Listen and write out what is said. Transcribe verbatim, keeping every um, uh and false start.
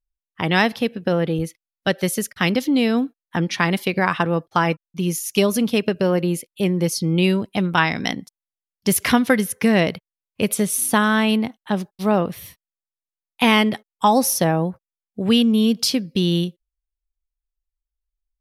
I know I have capabilities, but this is kind of new. I'm trying to figure out how to apply these skills and capabilities in this new environment. Discomfort is good. It's a sign of growth. And also, we need to be